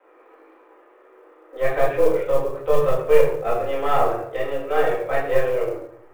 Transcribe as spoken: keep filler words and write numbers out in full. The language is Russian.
Я хочу, чтобы кто-то был, обнимал. Я не знаю, поддерживаю.